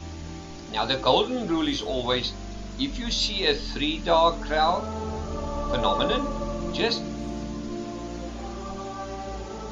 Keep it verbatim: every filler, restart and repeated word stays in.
Now the golden rule is always, if you see a three dark cloud phenomenon, just